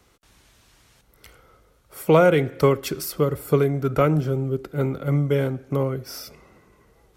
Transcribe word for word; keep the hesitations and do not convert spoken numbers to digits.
Flaring torches were filling the dungeon with an ambient noise.